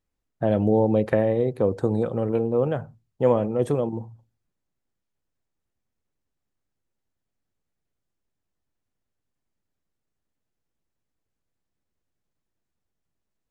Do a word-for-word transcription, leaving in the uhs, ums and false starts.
hay là mua mấy cái kiểu thương hiệu nó lớn lớn à? Nhưng mà nói chung là